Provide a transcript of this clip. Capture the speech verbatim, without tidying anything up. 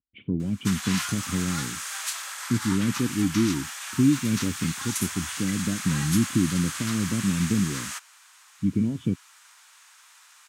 for watching Think Tech Hawaii. If you like what we do, please like us and click the subscribe button on YouTube and the follow button on Vimeo. You can also